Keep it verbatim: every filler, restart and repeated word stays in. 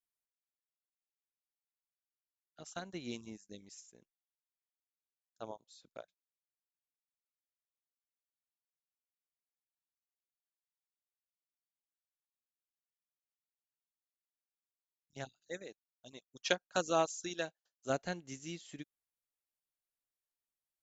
Ha, sen de yeni izlemişsin. Tamam, süper. Ya evet, hani uçak kazasıyla zaten diziyi sürük